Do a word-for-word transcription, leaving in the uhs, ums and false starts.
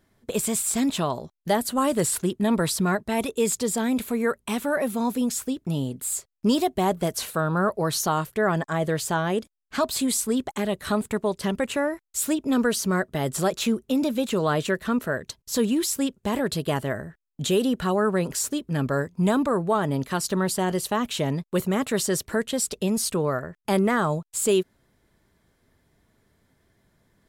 is essential. That's why the Sleep Number Smart Bed is designed for your ever-evolving sleep needs. Need a bed that's firmer or softer on either side? Helps you sleep at a comfortable temperature? Sleep Number Smart Beds let you individualize your comfort, so you sleep better together. J D Power ranks Sleep Number number one in customer satisfaction with mattresses purchased in-store. And now, save...